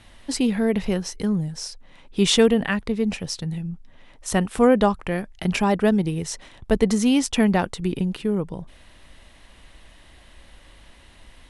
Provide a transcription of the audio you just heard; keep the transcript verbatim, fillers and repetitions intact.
As he heard of his illness, he showed an active interest in him, sent for a doctor, and tried remedies, but the disease turned out to be incurable.